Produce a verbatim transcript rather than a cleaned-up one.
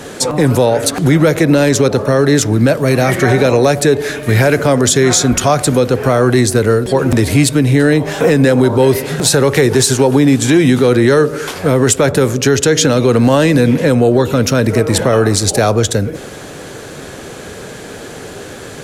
involved. We recognize what the priority is. We met right after he got elected. We had a conversation, talked about the priorities that are important that he's been hearing, and then we both said, okay, this is what we need to do. You go to your uh, respective jurisdiction, I'll go to mine, and, and we'll work on trying to get these priorities established. And